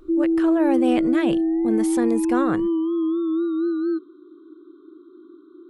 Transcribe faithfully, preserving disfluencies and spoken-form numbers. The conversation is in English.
What color are they at night, when the sun is gone?